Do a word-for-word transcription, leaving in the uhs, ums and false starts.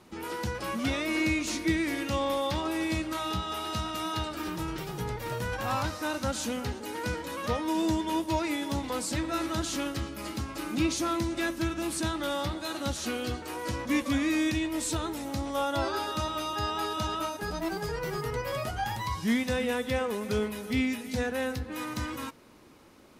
Yeşgül oyna, ah kardeşim, kolunu boynuma sev kardeşim. Nişan getirdim sana kardeşim, bütün insanlara. Dünyaya geldim bir kere,